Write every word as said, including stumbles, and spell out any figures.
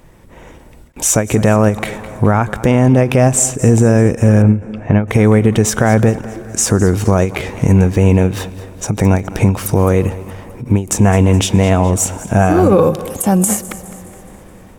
psychedelic rock band, I guess, is a um, an okay way to describe it. Sort of like in the vein of something like Pink Floyd meets Nine Inch Nails. Um, Ooh, that sounds